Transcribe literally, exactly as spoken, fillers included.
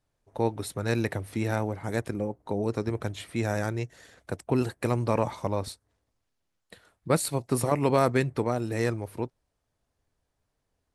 القوة الجسمانية اللي كان فيها والحاجات اللي هو قوتها دي ما كانش فيها يعني. كانت كل الكلام ده راح خلاص. بس فبتظهر له بقى بنته بقى اللي هي المفروض